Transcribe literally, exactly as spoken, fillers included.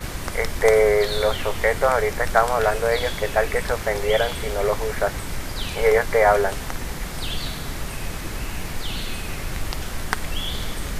este, los objetos, ahorita estamos hablando de ellos, ¿qué tal que se ofendieran si no los usas y ellos te hablan?